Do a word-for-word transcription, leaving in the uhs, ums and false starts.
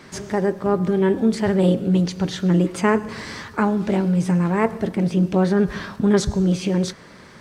Cada cop donen un servei menys personalitzat a un preu més elevat perquè ens imposen unes comissions.